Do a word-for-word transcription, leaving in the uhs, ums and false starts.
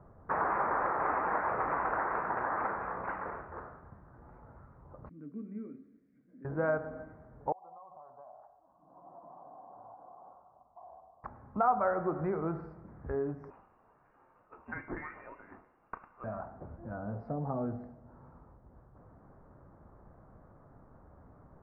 The good news is that all the nodes are there. Not very good news is yeah, yeah, somehow it's